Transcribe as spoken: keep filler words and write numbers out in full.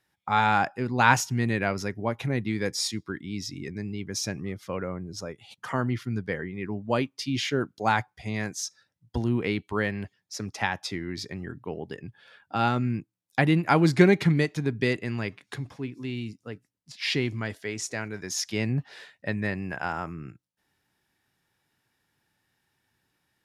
uh, last minute, I was like, what can I do that's super easy? And then Neva sent me a photo and was like, Carmy from the Bear, you need a white t-shirt, black pants, blue apron, some tattoos, and you're golden. Um, I didn't, I was going to commit to the bit and like completely like shave my face down to the skin. And then, um,